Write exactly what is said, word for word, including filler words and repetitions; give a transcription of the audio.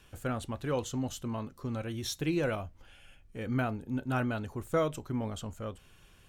referensmaterial så måste man kunna registrera eh, men, när människor föds och hur många som föds.